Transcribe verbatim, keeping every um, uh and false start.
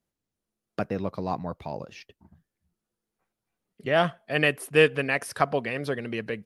but they look a lot more polished. Yeah, and it's the the next couple games are going to be a big